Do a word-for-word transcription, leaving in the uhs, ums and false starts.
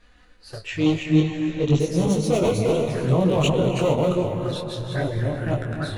Section. It is necessary to acknowledge the call.